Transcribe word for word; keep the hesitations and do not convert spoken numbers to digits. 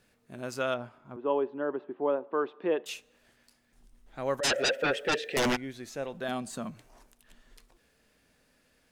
And as uh, I was always nervous before that first pitch, however, after that first pitch came, we usually settled down some.